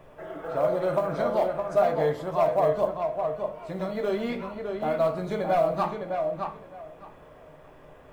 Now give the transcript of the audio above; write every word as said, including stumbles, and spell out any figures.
交给对方的身后，再给十号霍尔克，形成一对一，带到禁区里面，我们看，禁区里面我们看。